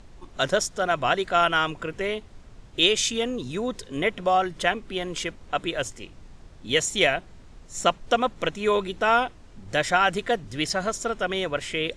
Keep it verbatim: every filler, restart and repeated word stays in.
अधस्तनबालिकानां कृते Asian youth netball championship अपि अस्ति, यस्य सप्तमप्रतियोगिता दशाधिकद्विसहस्रतमे वर्षे